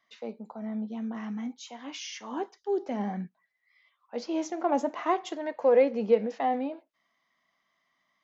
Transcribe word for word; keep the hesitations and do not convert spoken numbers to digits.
فکر میکنم میگم من چقدر شاد بودم. حاجی حس میکنم مثلا پرت شدم یه کره دیگه، میفهمیم؟